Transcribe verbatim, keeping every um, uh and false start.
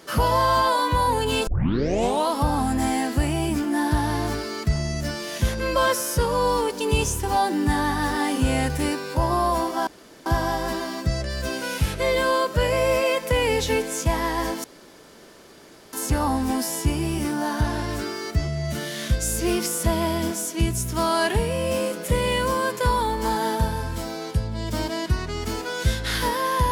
Кому нічого не винна, бо сутність вона є типова. Любити життя в цьому сила, свій всесвіт створити.